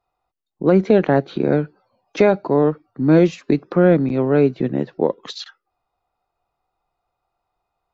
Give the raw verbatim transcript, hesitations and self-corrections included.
Later that year, Jacor merged with Premier Radio Networks.